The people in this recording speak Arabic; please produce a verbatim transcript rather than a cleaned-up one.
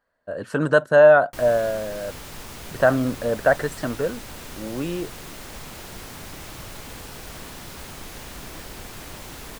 الفيلم ده بتاع آه، بتاع مين آه، بتاع كريستيان بيل و